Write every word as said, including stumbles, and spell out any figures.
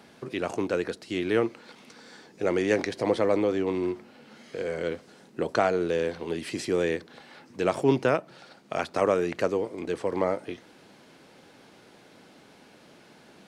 y la Junta de Castilla y León, en la medida en que estamos hablando de un eh, local, eh, un edificio de, de la Junta, hasta ahora dedicado de forma